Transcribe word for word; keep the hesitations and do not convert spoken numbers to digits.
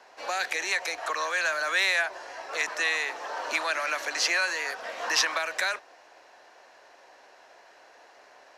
Quería que Cordobés la vea, este, y bueno, la felicidad de desembarcar.